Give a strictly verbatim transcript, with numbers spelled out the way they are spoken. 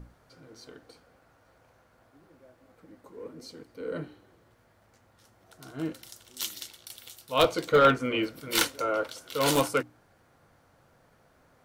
Insert. Pretty cool insert there. Alright. Lots of cards in these in these packs. They're almost like